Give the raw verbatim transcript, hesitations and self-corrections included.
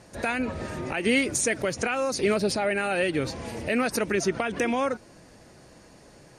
Están allí secuestrados y no se sabe nada de ellos. Es nuestro principal temor.